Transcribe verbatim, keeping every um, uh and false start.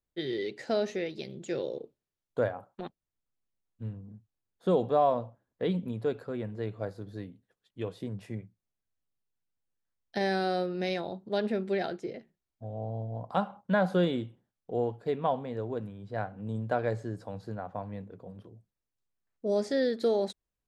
是科学研究。对啊，嗯，所以我不知道，哎，你对科研这一块是不是有兴趣？呃，没有，完全不了解。哦啊，那所以我可以冒昧的问你一下，您大概是从事哪方面的工作？我是做